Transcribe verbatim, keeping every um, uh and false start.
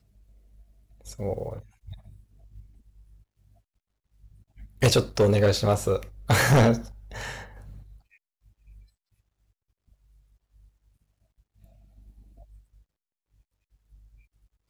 そう。え、ちょっとお願いします。